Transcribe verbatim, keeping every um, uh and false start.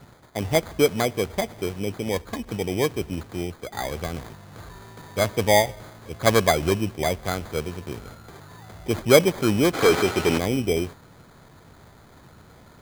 and HexBit microtexture makes it more comfortable to work with these tools for hours on end. Best of all, they're covered by Widget's lifetime service agreement. Just register your purchase within ninety days